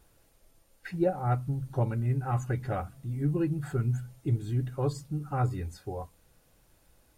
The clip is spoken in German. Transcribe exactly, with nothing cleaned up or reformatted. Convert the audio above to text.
Vier Arten kommen in Afrika, die übrigen fünf im Südosten Asiens vor.